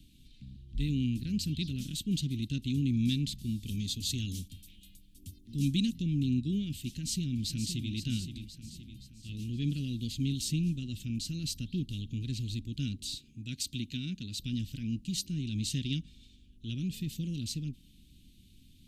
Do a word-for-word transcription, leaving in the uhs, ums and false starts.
Té un gran sentit de la responsabilitat i un immens compromís social. Combina com ningú eficàcia amb sensibilitat. El novembre del dos mil cinc va defensar l'Estatut al Congrés dels Diputats. Va explicar que l'Espanya franquista i la misèria la van fer fora de la seva